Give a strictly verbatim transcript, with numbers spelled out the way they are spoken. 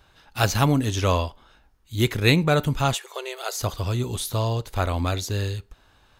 از همون اجرا یک رنگ براتون پخش میکنیم از ساخته‌های استاد فرامرز